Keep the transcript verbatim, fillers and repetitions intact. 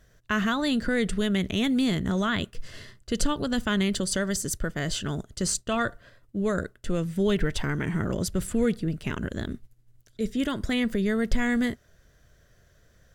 I highly encourage women and men alike to talk with a financial services professional to start work to avoid retirement hurdles before you encounter them. If you don't plan for your retirement,